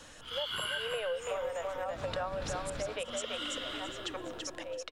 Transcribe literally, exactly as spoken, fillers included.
Email is more than a thousand dollars in savings. Message was paid.